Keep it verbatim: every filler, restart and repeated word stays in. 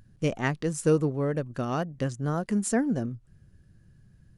They act as though the Word of God does not concern them.